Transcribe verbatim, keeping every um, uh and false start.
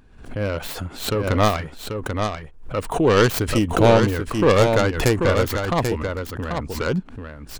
Yes, so yes, can I. So can I. Of course, if he'd call me a crook, I'd take that as a compliment, Rand said.